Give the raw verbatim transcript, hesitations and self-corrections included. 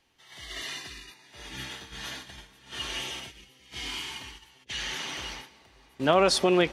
Notice when we